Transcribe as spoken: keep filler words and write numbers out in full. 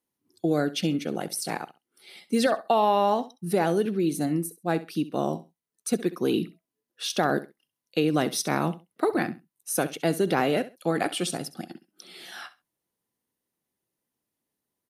or change your lifestyle. These are all valid reasons why people typically start a lifestyle program, such as a diet or an exercise plan.